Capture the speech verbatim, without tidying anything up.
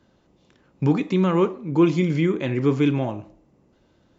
Bukit Timah Road Goldhill View and Rivervale Mall